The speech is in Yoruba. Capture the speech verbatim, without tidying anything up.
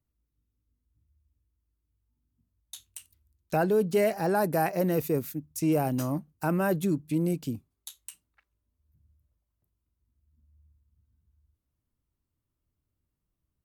Ta ló jẹ́ alága N F F ti àná? Amaju Pinnick.